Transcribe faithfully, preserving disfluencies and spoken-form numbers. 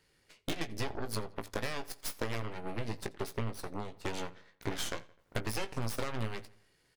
или где отзывы повторяются постоянно, и вы видите плюс-минус одни и те же клише. Обязательно сравнивать